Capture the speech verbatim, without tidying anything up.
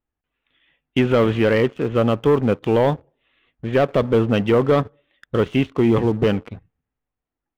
І за взірець, за натурне тло взята безнадьога російської глибинки.